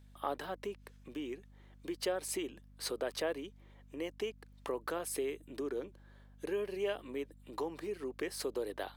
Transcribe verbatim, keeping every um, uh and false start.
ᱟᱫᱫᱷᱟᱛᱢᱤᱠ, ᱵᱤᱨ, ᱵᱤᱪᱟᱨᱥᱤᱞ, ᱥᱚᱫᱟᱪᱟᱨᱤ, ᱱᱮᱛᱤᱠ, ᱯᱨᱚᱜᱽᱜᱟ ᱥᱮ ᱫᱩᱨᱟᱹᱝ ᱨᱟᱹᱲ ᱨᱮᱭᱟᱜ ᱢᱤᱫ ᱜᱚᱢᱵᱷᱤᱨ ᱨᱩᱯᱮ ᱥᱚᱫᱚᱨ ᱮᱫᱟ ᱾